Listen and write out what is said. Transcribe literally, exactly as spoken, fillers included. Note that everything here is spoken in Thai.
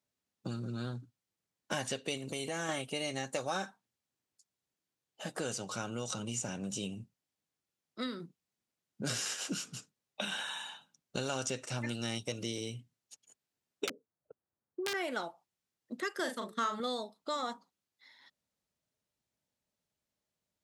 อืม อาจจะเป็นไปได้ก็ได้นะ แต่ว่า ถ้าเกิดสงครามโลกครั้งที่ สาม จริง ๆ อืม แล้วเราจะทำยังไงกันดี? ไม่หรอก ถ้าเกิดสงครามโลกก็